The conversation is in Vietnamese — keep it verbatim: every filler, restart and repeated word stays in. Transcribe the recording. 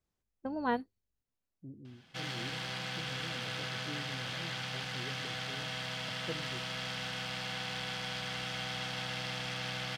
đúng không anh? Ừ, ừ. Em nghĩ không hẳn là một cái cuộc vui nhưng mà đó là một khoảng thời gian dành cho học sinh thì